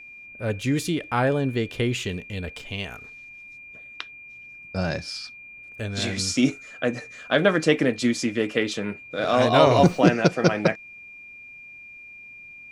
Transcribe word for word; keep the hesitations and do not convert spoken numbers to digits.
A juicy island vacation in a can. Nice. And then, juicy. I, I've never taken a juicy vacation. I'll, I'll, I'll plan that for my next.